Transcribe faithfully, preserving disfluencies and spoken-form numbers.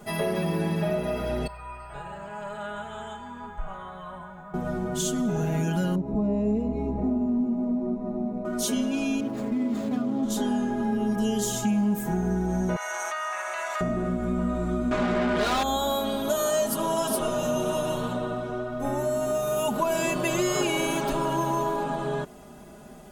是为了回顾记忆当时的幸福，让爱做主不会迷途。